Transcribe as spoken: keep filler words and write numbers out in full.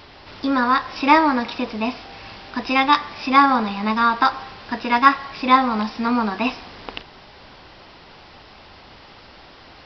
今は白魚の季節です。こちらが白魚の柳川と、こちらが白魚の酢の物です。